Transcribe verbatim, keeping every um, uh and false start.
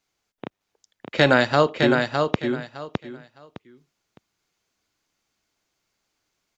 Can I help you? Can I help you? Can I help you? Can I help you?